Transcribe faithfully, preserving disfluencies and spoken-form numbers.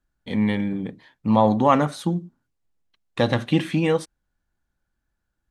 ان ال- الموضوع نفسه كتفكير فيه